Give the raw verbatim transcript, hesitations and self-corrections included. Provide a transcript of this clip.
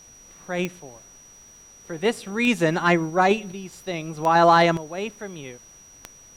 pray for. For this reason I write these things while I am away from you,